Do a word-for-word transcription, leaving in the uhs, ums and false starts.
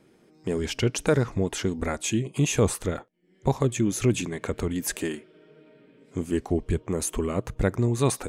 Miał jeszcze czterech młodszych braci i siostrę. Pochodził z rodziny katolickiej. W wieku piętnastu lat pragnął zostać